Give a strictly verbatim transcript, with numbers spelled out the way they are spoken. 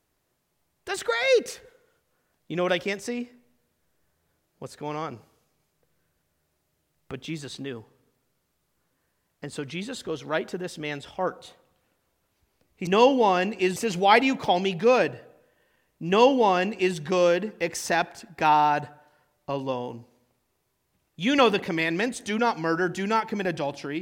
That's great. You know what I can't see? What's going on? But Jesus knew. And so Jesus goes right to this man's heart. He, no one is, says, why do you call me good? No one is good except God alone. You know the commandments. Do not murder. Do not commit adultery.